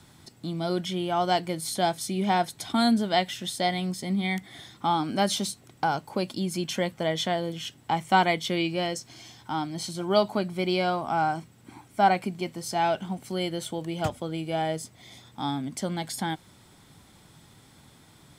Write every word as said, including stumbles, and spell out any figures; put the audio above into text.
emoji, all that good stuff. So you have tons of extra settings in here. Um, that's just a quick, easy trick that I, sh I thought I'd show you guys. Um, this is a real quick video. Uh, thought I could get this out. Hopefully this will be helpful to you guys. Um, until next time.